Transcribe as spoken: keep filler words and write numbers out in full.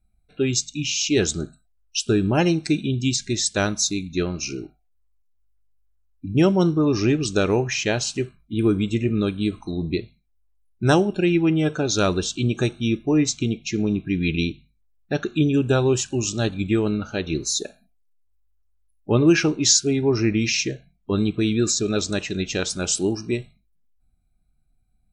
то есть исчезнуть с той маленькой индийской станции, где он жил. Днем он был жив, здоров, счастлив, его видели многие в клубе. Наутро его не оказалось, и никакие поиски ни к чему не привели. Так и не удалось узнать, где он находился. Он вышел из своего жилища, он не появился в назначенный час на службе.